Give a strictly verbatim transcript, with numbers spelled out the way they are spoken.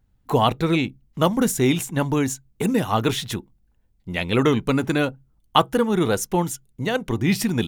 ക്വാർട്ടറിൽ നമ്മുടെ sales numbers എന്നെ ആകർഷിച്ചു. ഞങ്ങളുടെ ഉൽപ്പന്നത്തിന് അത്തരമൊരു റെസ്പോൺസ് ഞാൻ പ്രതീക്ഷിച്ചിരുന്നില്ല.